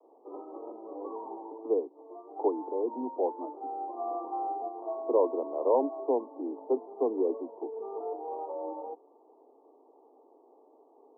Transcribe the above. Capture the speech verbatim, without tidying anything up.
Svet koji vredi upoznati. Program na romskom i srpskom jeziku.